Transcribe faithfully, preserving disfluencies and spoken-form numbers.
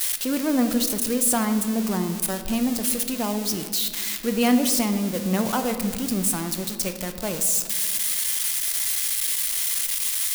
He would relinquish the three signs in the glen for a payment of fifty dollars each, with the understanding that no other competing signs were to take their place.